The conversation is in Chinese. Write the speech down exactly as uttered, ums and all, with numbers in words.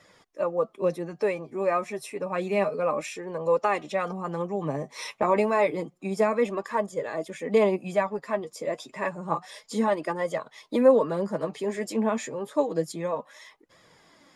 呃，我我觉得对，如果要是去的话，一定有一个老师能够带着，这样的话能入门。然后另外，人瑜伽为什么看起来就是练瑜伽会看着起来体态很好？就像你刚才讲，因为我们可能平时经常使用错误的肌肉。